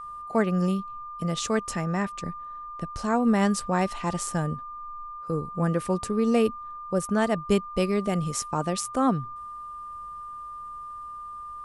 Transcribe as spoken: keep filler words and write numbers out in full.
Accordingly, in a short time after, the plowman's wife had a son, who, wonderful to relate, was not a bit bigger than his father's thumb.